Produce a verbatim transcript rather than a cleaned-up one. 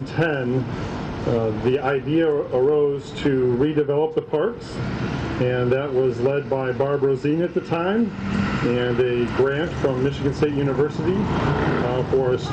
ten, uh, the idea arose to redevelop the parks, and that was led by Barb Rosine at the time, and a grant from Michigan State University uh, for a